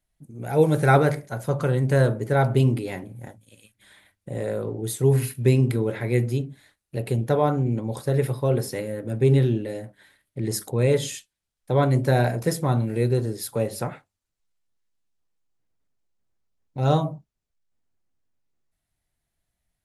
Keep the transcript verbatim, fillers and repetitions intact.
اول ما تلعبها هتفكر ان انت بتلعب بينج يعني يعني آه، وظروف بينج والحاجات دي. لكن طبعا مختلفة خالص آه، ما بين ال- الاسكواش. طبعا انت بتسمع عن رياضة الاسكواش صح؟ اه.